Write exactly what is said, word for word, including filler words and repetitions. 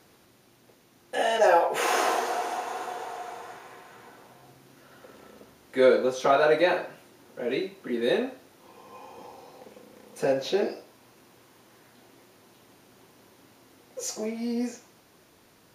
And out. Good. Let's try that again. Ready? Breathe in. Tension. Squeeze.